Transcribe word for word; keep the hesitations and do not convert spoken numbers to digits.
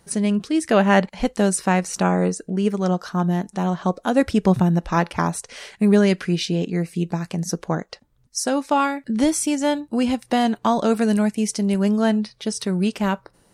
listening, please go ahead, hit those five stars, leave a little comment. That'll help other people find the podcast. We really appreciate your feedback and support. So far this season, we have been all over the Northeast and New England. Just to recap,